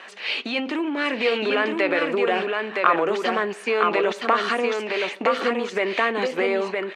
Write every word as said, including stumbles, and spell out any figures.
Y entre un mar de ondulante verdura, amorosa mansión de los pájaros, desde mis ventanas veo